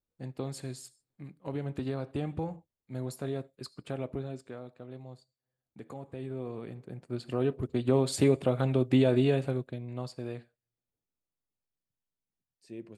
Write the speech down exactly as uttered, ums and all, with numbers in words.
Entonces, mm, obviamente lleva tiempo. Me gustaría escuchar la próxima vez que, que hablemos de cómo te ha ido en, en tu desarrollo, porque yo sigo trabajando día a día, es algo que no se deja. Sí, pues